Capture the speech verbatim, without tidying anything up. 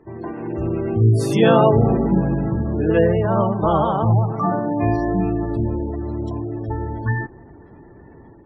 Si aún le amas.